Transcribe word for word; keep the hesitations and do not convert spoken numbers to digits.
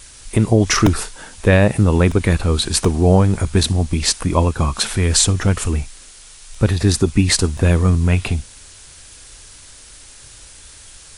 In all truth, there in the labor ghettos is the roaring, abysmal beast the oligarchs fear so dreadfully, but it is the beast of their own making.